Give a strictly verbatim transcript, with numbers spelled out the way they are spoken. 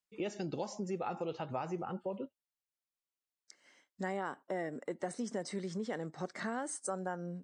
erst wenn Drosten sie beantwortet hat, war sie beantwortet? Naja, ähm, das liegt natürlich nicht an dem Podcast, sondern